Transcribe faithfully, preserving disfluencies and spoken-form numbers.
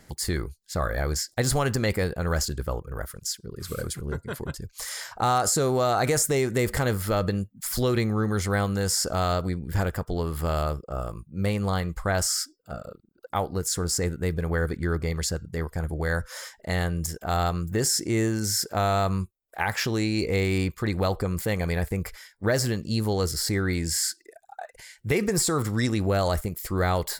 too. Sorry, I was. I just wanted to make a, an Arrested Development reference. Really, is what I was really looking forward to. Uh, so uh, I guess they they've kind of uh, been floating rumors around this. Uh, we've had a couple of uh, um, mainline press uh, outlets sort of say that they've been aware of it. Eurogamer said that they were kind of aware, and um, this is. Um, actually a pretty welcome thing. I mean, I think Resident Evil as a series, they've been served really well, I think, throughout